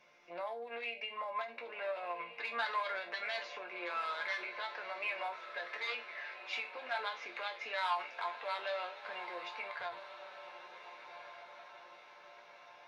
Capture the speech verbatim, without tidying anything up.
noului din momentul primelor demersuri realizate în o mie nouă sute trei și până la situația actuală, când știm că